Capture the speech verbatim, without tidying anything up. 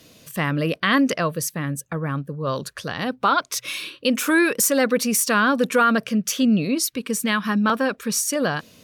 family and Elvis fans around the world, Claire. But in true celebrity style, the drama continues because now her mother, Priscilla,